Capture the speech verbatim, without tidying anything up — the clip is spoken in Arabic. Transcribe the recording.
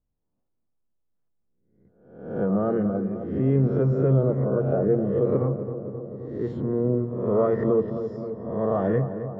يا معلم عزيز، في مسلسل أنا اتفرجت عليه من فترة اسمه وايت لوتس، مر عليه؟